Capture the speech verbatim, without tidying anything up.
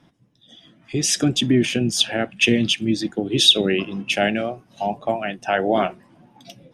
His contributions have changed musical history in China, Hong Kong and Taiwan.